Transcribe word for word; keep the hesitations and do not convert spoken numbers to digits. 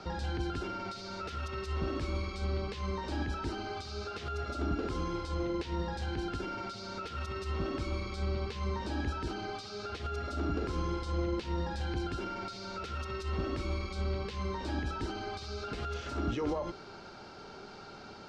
Yo up.